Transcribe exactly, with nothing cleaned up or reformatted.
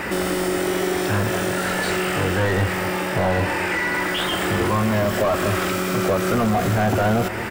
Đây đây, rồi con quạt quạt rất là mạnh, hai cái nó